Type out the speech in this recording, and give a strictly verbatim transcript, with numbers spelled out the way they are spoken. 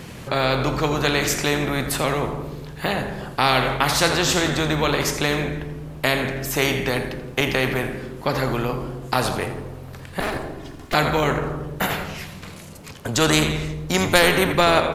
দুঃখ বোঝালে exclaimed with sorrow, হ্যাঁ। আর আশ্চর্যের সহিত যদি বলে এক্সক্লেইমড অ্যান্ড সেইড দ্যাট, এই টাইপের কথাগুলো আসবে, হ্যাঁ। তারপর যদি ইম্পারেটিভ বা